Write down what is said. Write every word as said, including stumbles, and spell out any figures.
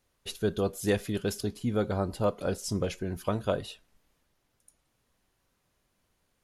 Recht wird dort sehr viel restriktiver gehandhabt als zum Beispiel in Frankreich.